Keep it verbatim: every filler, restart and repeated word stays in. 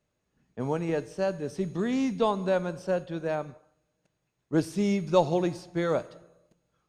And when he had said this, he breathed on them and said to them, "Receive the Holy Spirit.